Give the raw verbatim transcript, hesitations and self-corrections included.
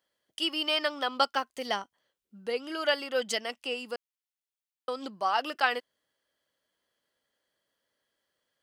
ಕಿವಿನೇ ನಂಗ್ ನಂಬಕ್ಕಾಗ್ತಿಲ್ಲ. ಬೆಂಗ್ಳೂರಲ್ಲಿರೋ ಜನಕ್ಕೆ ಇವತ್ತು ಒಂದ್ ಬಾಗ್ಲು ಕಾಣಿ